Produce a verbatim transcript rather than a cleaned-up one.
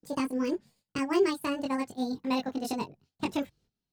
two thousand one, uh, when my son developed a medical condition that kept him